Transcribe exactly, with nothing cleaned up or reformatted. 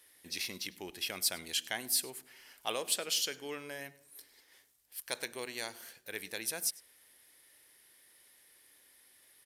dziesięć i pół tysiąca mieszkańców, ale obszar szczególny w kategoriach rewitalizacji.